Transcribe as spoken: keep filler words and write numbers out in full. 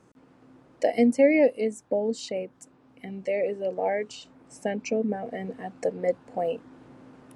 The interior is bowl-shaped, and there is a large central mountain at the midpoint.